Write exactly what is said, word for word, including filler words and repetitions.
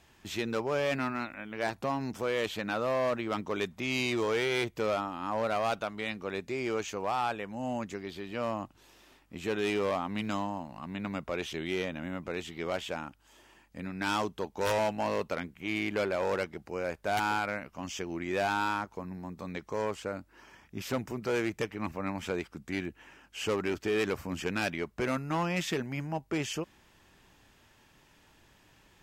diciendo, bueno, el Gastón fue senador, iba en colectivo, esto, ahora va también en colectivo, eso vale mucho, qué sé yo. Y yo le digo, a mí no, a mí no me parece bien, a mí me parece que vaya en un auto cómodo, tranquilo, a la hora que pueda estar, con seguridad, con un montón de cosas. Y son puntos de vista que nos ponemos a discutir sobre ustedes los funcionarios, pero no es el mismo peso